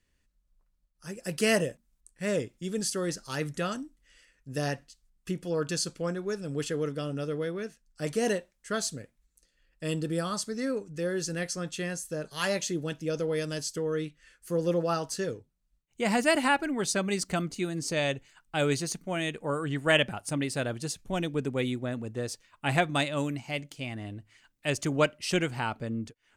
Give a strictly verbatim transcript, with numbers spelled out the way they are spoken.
I, I get it. Hey, even stories I've done that people are disappointed with and wish I would have gone another way with, I get it. Trust me. And to be honest with you, there's an excellent chance that I actually went the other way on that story for a little while too. Yeah, has that happened where somebody's come to you and said, I was disappointed, or you've read about, somebody said, I was disappointed with the way you went with this. I have my own headcanon as to what should have happened.